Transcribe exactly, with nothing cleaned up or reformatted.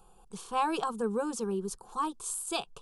The Fairy of the Rosary was quite sick